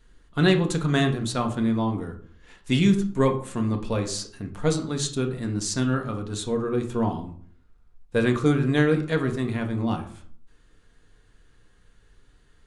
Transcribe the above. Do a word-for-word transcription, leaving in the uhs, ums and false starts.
Unable to command himself any longer, the youth broke from the place and presently stood in the center of a disorderly throng that included nearly everything having life.